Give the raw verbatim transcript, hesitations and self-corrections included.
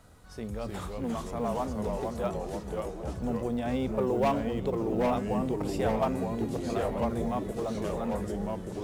sehingga bangsa lawan tidak mempunyai peluang untuk melakukan persiapan untuk menerima pukulan-pukulan